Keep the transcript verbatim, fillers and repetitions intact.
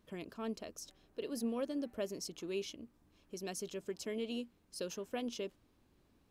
current context, but it was more than the present situation. His message of fraternity, social friendship,